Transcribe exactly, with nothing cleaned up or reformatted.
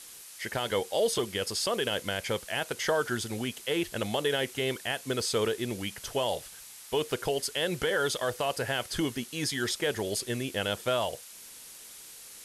Chicago also gets a Sunday night matchup at the Chargers in Week eight and a Monday night game at Minnesota in Week twelve. Both the Colts and Bears are thought to have two of the easier schedules in the N F L.